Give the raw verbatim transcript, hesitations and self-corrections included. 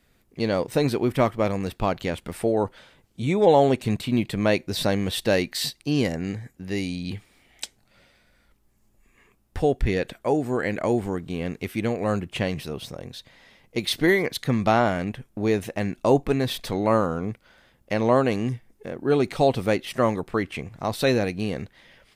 you know, things that we've talked about on this podcast before, you will only continue to make the same mistakes in the pulpit over and over again if you don't learn to change those things. Experience combined with an openness to learn and learning really cultivates stronger preaching. I'll say that again.